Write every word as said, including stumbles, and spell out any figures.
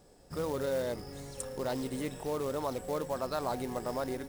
ஒரு ஒரு அஞ்சு டிஜிட் கோடு வரும். அந்த கோடு போட்டால் தான் லாகின் பண்ணுற மாதிரி இருக்கும்.